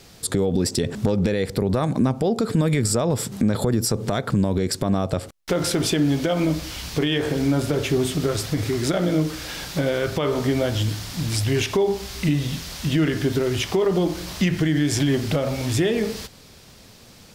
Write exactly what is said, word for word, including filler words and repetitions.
области. Благодаря их трудам на полках многих залов находится так много экспонатов. Так совсем недавно приехали на сдачу государственных экзаменов Павел Геннадьевич Сдвижков и Юрий Петрович Коробов и привезли в дар музею